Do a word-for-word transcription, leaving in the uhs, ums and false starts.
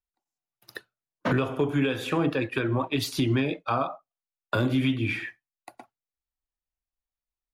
Leur population est actuellement estimée à individus.